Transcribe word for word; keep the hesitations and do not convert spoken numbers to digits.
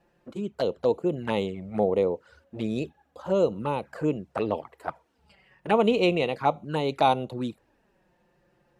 ที่เติบโตขึ้นในโมเดลนี้เพิ่มมากขึ้นตลอดครับณวันนี้เองเนี่ยนะครับในการทวี